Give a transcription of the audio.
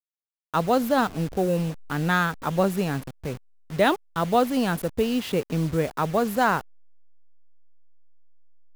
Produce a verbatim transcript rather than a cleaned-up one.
abɔdze a nkwa wɔ mu anaa abɔdze nyansapɛ. Dɛm abɔdze nyansapɛ yi hwɛ mbrɛ abɔdze a